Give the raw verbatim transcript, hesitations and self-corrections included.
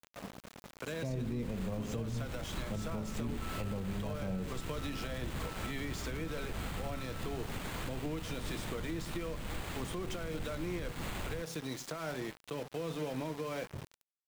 predsjednik u dosadašnjem sastavu, to je gospodin Željko. I vi ste vidjeli, on je tu mogućnost iskoristio. U slučaju da nije predsjednik stari to pozvao, mogao je